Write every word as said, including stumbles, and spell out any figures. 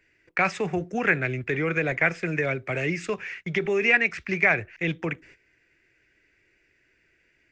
casos ocurren al interior de la cárcel de Valparaíso y que podrían explicar el por